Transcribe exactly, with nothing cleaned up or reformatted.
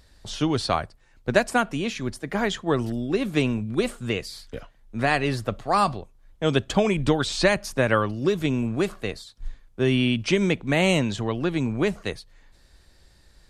suicides. But that's not the issue. It's the guys who are living with this. Yeah. That is the problem. You know, the Tony Dorsetts that are living with this, the Jim McMahons who are living with this.